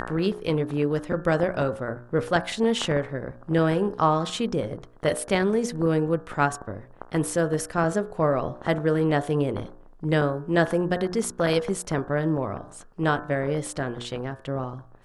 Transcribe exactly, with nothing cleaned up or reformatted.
brief interview with her brother over, Reflection assured her, knowing all she did, that Stanley's wooing would prosper, and so this cause of quarrel had really nothing in it. No, nothing but a display of his temper and morals. Not very astonishing, after all.